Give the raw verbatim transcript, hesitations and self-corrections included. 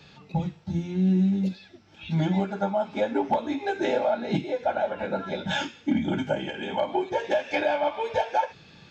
කොච්චි මෙවට තමයි කියන්නේ පොදින්න දේවල් ඒ කඩ වැටෙනවා කියලා. ඉවිගොඩ තයරේ මම මුජා දැක්කේ නෑ මම මුජා